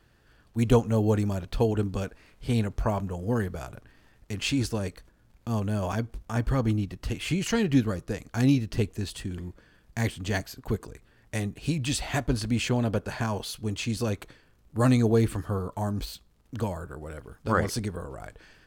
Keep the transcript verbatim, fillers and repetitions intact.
We don't know what he might have told him, but he ain't a problem. Don't worry about it. And she's like, oh no, I I probably need to take, she's trying to do the right thing. I need to take this to Action Jackson quickly. And he just happens to be showing up at the house when she's like running away from her arms guard or whatever that right. wants to give her a ride.